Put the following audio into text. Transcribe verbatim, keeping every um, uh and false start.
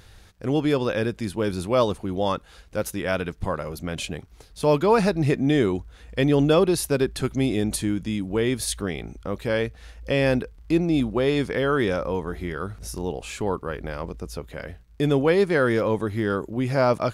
And we'll be able to edit these waves as well if we want. That's the additive part I was mentioning. So I'll go ahead and hit new, and you'll notice that it took me into the wave screen, okay? And in the wave area over here, this is a little short right now, but that's okay. In the wave area over here, we have a